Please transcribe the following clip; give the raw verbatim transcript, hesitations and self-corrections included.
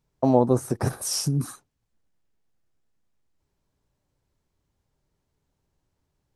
Ama o da sıkıntı şimdi.